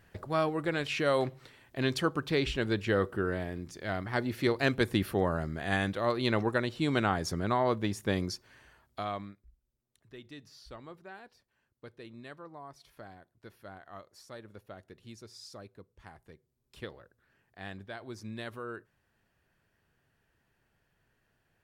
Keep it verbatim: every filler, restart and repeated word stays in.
Like, well, we're going to show an interpretation of the Joker and um, have you feel empathy for him, and all, you know, we're going to humanize him and all of these things. Um, they did some of that, but they never lost fact the fact uh, sight of the fact that he's a psychopathic killer, and that was never.